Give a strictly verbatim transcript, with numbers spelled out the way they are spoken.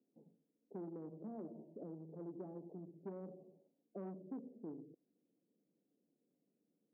Cun paucs ein collegiai cun sghiors, ei fetg fetg.